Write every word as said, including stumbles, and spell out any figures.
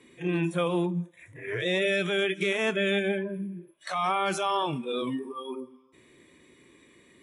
and tow, forever together, cars on the road.